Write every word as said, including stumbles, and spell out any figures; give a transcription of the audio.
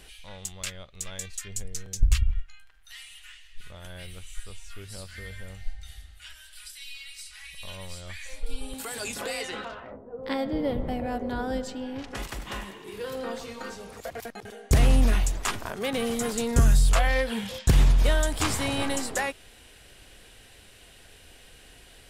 Oh mein Gott, nein, ich spiele hier gegen. Nein, das, das tue ich absolut nicht an. Oh mein Gott. Edited by Robnology. I'm in the hills, you know I'm swerving. Young keep staying in his back.